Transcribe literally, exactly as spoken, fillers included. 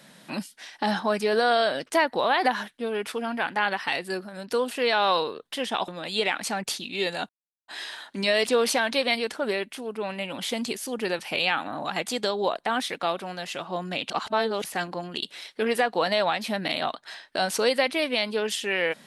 哎，我觉得在国外的，就是出生长大的孩子，可能都是要至少这么一两项体育的。你觉得就像这边就特别注重那种身体素质的培养嘛？我还记得我当时高中的时候，每周跑都三公里，就是在国内完全没有。呃，所以在这边就是。